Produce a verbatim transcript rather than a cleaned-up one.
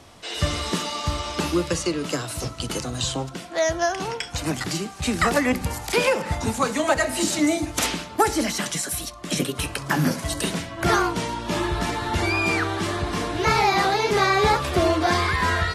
Où est passé le carafon qui était dans ma chambre? Mais maman... Tu vas le dire, tu vas le dire. Mais voyons, Madame Fichini. Moi, j'ai la charge de Sophie. Et je l'éduque à mon idée. Quand